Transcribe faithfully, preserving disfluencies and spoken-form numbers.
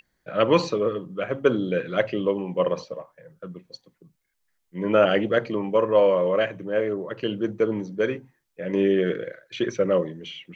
انا بص بحب ال- الاكل اللي هو من بره الصراحه، يعني بحب الفاست فود. ان انا اجيب اكل من بره واريح دماغي، واكل البيت ده بالنسبه لي يعني شيء ثانوي، مش